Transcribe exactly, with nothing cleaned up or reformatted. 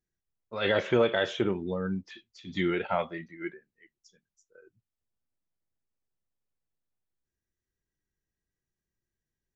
Like I feel like I should have learned to, to do it how they do it in Ableton instead.